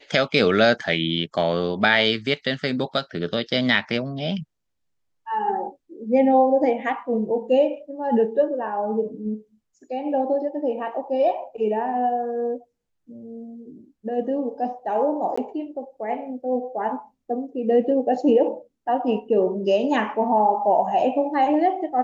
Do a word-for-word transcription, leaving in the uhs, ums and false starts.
theo kiểu là thấy có bài viết trên Facebook các thứ thôi chứ nhạc thì không nghe. À, piano tôi thấy hát cũng ok, nhưng mà được trước là những scandal thôi chứ tôi thấy hát ok ấy. Thì đã ừm, đời tư của các cháu nói phim tôi quen tôi quan tâm thì đời tư của ca sĩ đâu, tao chỉ kiểu nghe nhạc của họ có hay không hay hết, chứ còn